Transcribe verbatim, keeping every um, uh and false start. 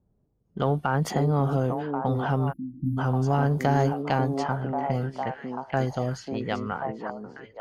老闆請我去紅磡紅磡灣街間餐廳食西多士飲奶茶